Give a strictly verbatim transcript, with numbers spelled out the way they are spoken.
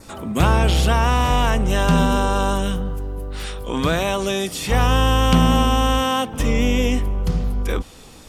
Бажання величати.